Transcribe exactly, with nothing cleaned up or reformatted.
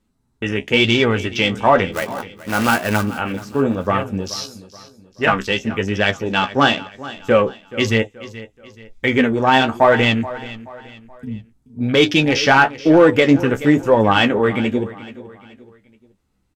Is it K D or is it James Harden right now? And I'm not, and I'm, I'm excluding LeBron from this conversation because he's actually not playing. So is it, are you going to rely on Harden making a shot or getting to the free throw line, or are you going to give it